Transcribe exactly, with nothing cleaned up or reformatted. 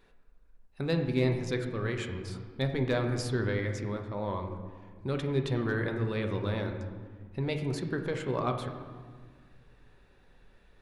and then began his explorations, mapping down his survey as he went along, noting the timber and the lay of the land, and making superficial observations.